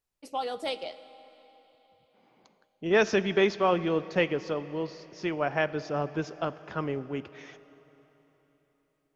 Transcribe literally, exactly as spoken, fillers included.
Baseball, you'll take it. Yes, if you baseball, you'll take it. So we'll see what happens uh, this upcoming week.